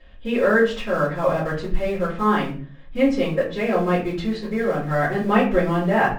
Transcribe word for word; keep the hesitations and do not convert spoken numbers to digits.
He urged her, however, to pay her fine, hinting that jail might be too severe on her and might bring on death.